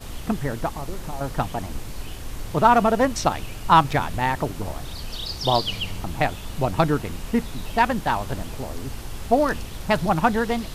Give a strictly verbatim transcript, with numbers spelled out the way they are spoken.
compared to other car companies. With Automotive Insight, I'm John McElroy. While G M has one hundred fifty-seven thousand employees, Ford has one hundred